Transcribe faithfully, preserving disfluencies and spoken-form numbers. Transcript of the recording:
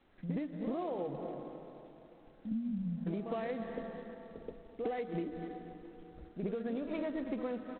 This probe defied slightly because the nucleic acid sequence